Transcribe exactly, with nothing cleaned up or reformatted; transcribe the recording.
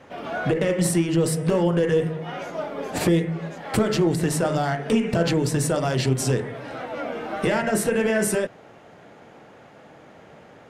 The M C just down there for produce the song or introduce the song, I should say. You understand me, I say?